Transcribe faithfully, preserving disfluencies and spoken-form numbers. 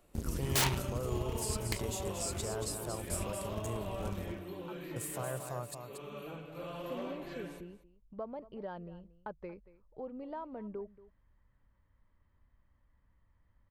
Cleaning clothes and dishes, Jazz felt like a new woman. The Firefox Boman ਇਰਾਨੀ ਅਤੇ ਉਰਮਿਲਾ ਮੰਡੋਕ